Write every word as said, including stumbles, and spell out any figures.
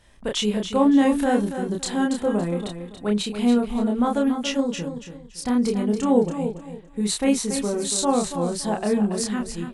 But she had gone no further than the turn of the road when she came upon a mother and children standing in a doorway, whose faces were as sorrowful as her own was happy.